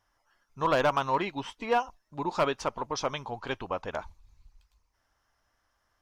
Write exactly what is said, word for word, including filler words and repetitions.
Nola eraman hori guztia burujabetza proposamen konkretu batera.